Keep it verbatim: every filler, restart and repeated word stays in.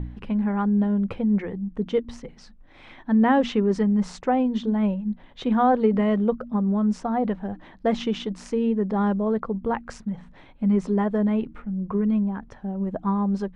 seeking her unknown kindred, the gypsies. And now she was in this strange lane. She hardly dared look on one side of her, lest she should see the diabolical blacksmith in his leathern apron grinning at her with arms